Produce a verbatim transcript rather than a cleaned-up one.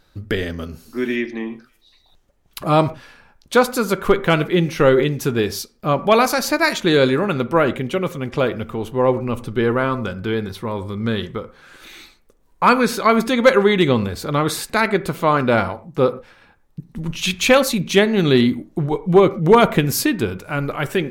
Bierman. Good evening. Um, just as a quick kind of intro into this, uh, well, as I said actually earlier on in the break, and Jonathan and Clayton, of course, were old enough to be around then doing this rather than me, but I was I was doing a bit of reading on this, and I was staggered to find out that Chelsea genuinely were, were considered, and I think